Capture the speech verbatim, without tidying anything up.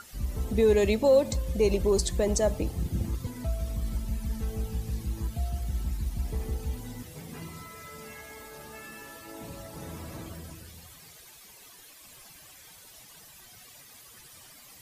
Bureau report, daily post Punjabi.